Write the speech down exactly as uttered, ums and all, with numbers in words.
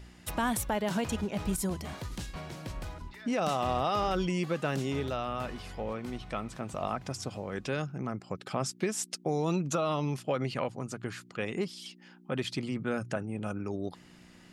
Spaß bei der heutigen Episode. Ja, liebe Daniela, ich freue mich ganz, ganz arg, dass du heute in meinem Podcast bist und ähm, freue mich auf unser Gespräch. Heute ist die liebe Daniela Lohr